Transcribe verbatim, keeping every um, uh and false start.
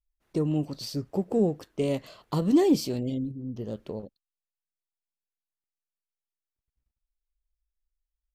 って思うことすっごく多くて、危ないですよね、日本でだと。